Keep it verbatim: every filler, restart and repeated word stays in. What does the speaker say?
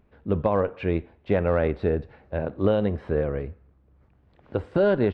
laboratory-generated uh, learning theory. The third issue